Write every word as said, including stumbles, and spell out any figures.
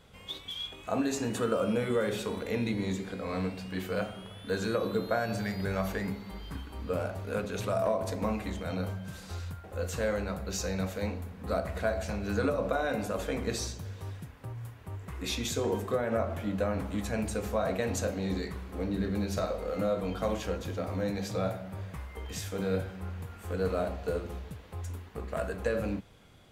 I'm listening to a lot of new rave sort of indie music at the moment, to be fair. There's a lot of good bands in England, I think. But they're just like Arctic Monkeys, man. They're, they're tearing up the scene, I think. Like the Klaxons, there's a lot of bands. I think it's, it's you sort of growing up, you don't, you tend to fight against that music when you're living in like an urban culture, do you know what I mean? It's like, it's for the, for the like the, like the Devon